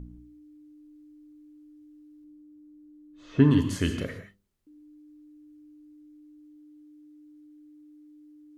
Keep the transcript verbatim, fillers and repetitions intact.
死について。